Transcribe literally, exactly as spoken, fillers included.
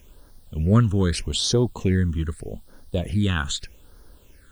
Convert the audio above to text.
and one voice was so clear and beautiful that he asked,